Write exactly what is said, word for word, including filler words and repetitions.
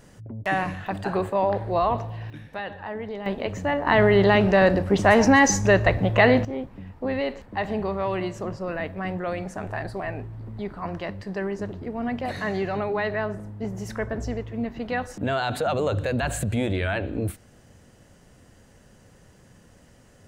I have to go for Word, but I really like Excel. I really like the, the preciseness, the technicality with it. I think overall it's also like mind-blowing sometimes when you can't get to the result you want to get and you don't know why there's this discrepancy between the figures. No, absolutely. But look, that, that's the beauty, right?